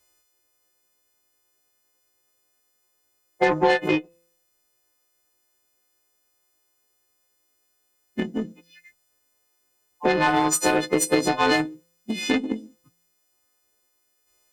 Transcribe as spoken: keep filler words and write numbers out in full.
Con la nostra speciale.